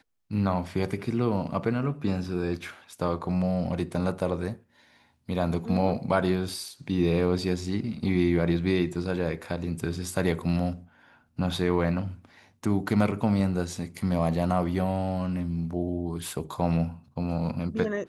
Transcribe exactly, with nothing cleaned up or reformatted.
No, fíjate que lo, apenas lo pienso, de hecho, estaba como ahorita en la tarde mirando como Ujú. varios videos y así, y vi varios videitos allá de Cali, entonces estaría como, no sé, bueno, ¿tú qué me recomiendas? ¿Eh, ¿Que me vaya en avión, en bus o cómo? Como en Bien,